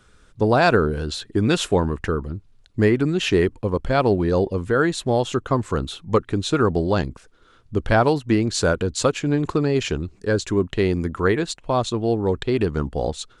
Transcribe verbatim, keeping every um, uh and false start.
The latter is, in this form of turbine, made in the shape of a paddle wheel of very small circumference but considerable length, the paddles being set at such an inclination as to obtain the greatest possible rotative impulse